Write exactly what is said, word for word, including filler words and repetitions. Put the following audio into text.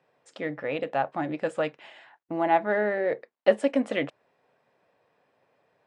You're great at that point because, like, whenever it's, like, considered